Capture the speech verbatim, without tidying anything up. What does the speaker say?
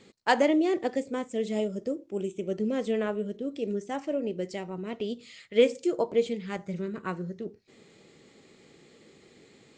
આ દરમિયાન અકસ્માત સર્જાયો હતો। પોલીસે વધુમાં જણાવ્યું હતું કે મુસાફરોને બચાવવા માટે રેસ્ક્યુ ઓપરેશન હાથ ધરવામાં આવ્યું હતું।